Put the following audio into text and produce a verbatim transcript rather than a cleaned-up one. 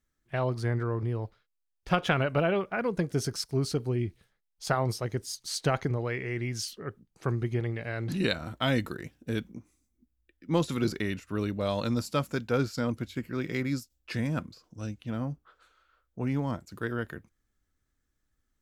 Alexander O'Neal touch on it, but I don't I don't think this exclusively sounds like it's stuck in the late eighties or from beginning to end. Yeah, I agree. It most of it is aged really well, and the stuff that does sound particularly eighties jams. Like, you know, what do you want? It's a great record.